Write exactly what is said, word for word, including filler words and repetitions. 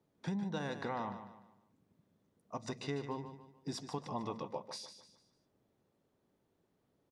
Pin diagram of the cable is put under the box.